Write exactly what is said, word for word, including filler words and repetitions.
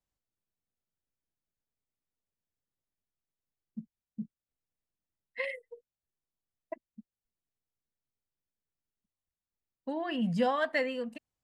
Uy, yo te digo que